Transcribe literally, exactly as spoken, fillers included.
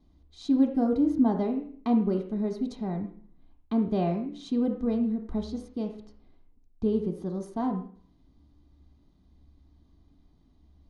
She would go to his mother and wait for his return, and there she would bring her precious gift, David's little son.